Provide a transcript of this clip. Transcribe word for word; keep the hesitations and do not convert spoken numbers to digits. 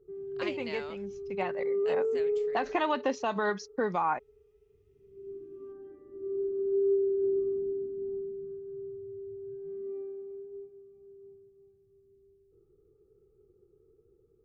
we I can know. get things together. That's so, so true. That's kind of what the suburbs provide.